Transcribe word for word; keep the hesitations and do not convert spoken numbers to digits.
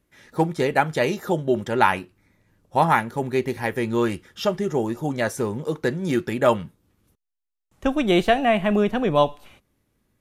Khống chế đám cháy không bùng trở lại. Hỏa hoạn không gây thiệt hại về người, song thiêu rụi khu nhà xưởng ước tính nhiều tỷ đồng. Thưa quý vị, sáng nay hai mươi tháng mười một,